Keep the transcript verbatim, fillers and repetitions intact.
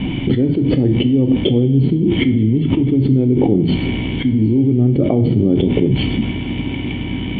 Presse zeigt Georg Theunissen für die nicht professionelle Kunst, für die sogenannte Außenseiterkunst.